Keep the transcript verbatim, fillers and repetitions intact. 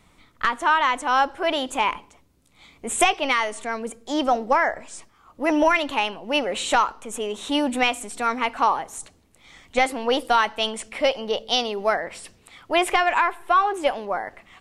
I thought I saw a pretty sight. The second night of the storm was even worse. When morning came, we were shocked to see the huge mess the storm had caused. Just when we thought things couldn't get any worse, we discovered our phones didn't work.